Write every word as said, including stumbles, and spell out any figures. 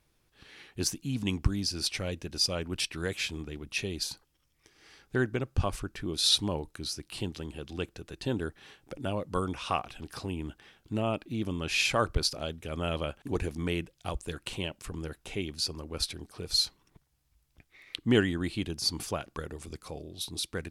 as the evening breezes tried to decide which direction they would chase. There had been a puff or two of smoke as the kindling had licked at the tinder, but now it burned hot and clean. Not even the sharpest-eyed Ganava would have made out their camp from their caves on the western cliffs. Mirri reheated some flatbread over the coals and spread